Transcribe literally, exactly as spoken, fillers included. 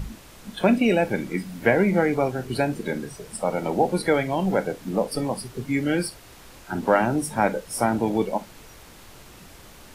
twenty eleven is very, very well represented in this list. I don't know what was going on, whether lots and lots of perfumers and brands had sandalwood